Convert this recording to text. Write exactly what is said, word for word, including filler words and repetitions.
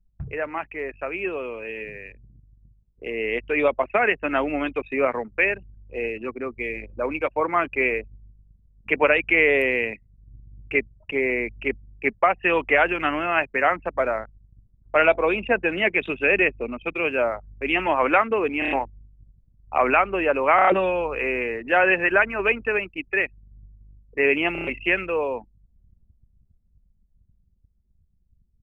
era más que sabido, eh, eh, esto iba a pasar, esto en algún momento se iba a romper. Eh, yo creo que la única forma que, que por ahí que, que, que, que, que pase o que haya una nueva esperanza para, para la provincia tenía que suceder esto. Nosotros ya veníamos hablando, veníamos hablando, dialogando, eh, ya desde el año veinte veintitrés le veníamos diciendo